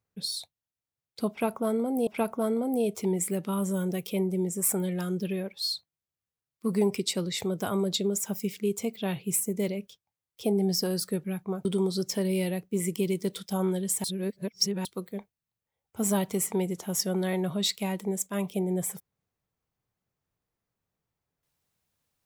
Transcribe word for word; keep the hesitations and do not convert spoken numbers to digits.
Topraklanma, topraklanma niyetimizle bazen de kendimizi sınırlandırıyoruz. Bugünkü çalışmada amacımız hafifliği tekrar hissederek, kendimizi özgür bırakmak, dudumuzu tarayarak bizi geride tutanları sergiyoruz bugün. Pazartesi meditasyonlarına hoş geldiniz. Ben kendine sıfır.